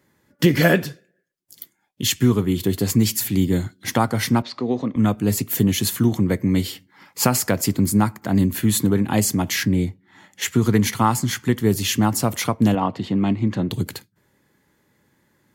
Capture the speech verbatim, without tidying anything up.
Dickhead! Ich spüre, wie ich durch das Nichts fliege. Starker Schnapsgeruch und unablässig finnisches Fluchen wecken mich. Saskia zieht uns nackt an den Füßen über den Eismatschschnee. Ich spüre den Straßensplit, wie er sich schmerzhaft schrapnellartig in meinen Hintern drückt.